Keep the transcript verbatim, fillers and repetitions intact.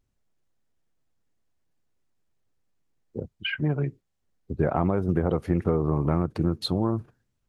Das ist schwierig. Der Ameisenbär hat auf jeden Fall so eine lange, dünne Zunge.